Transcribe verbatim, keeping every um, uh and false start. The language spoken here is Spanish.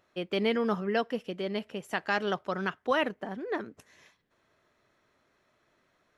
eh, tener unos bloques que tenés que sacarlos por unas puertas. Una-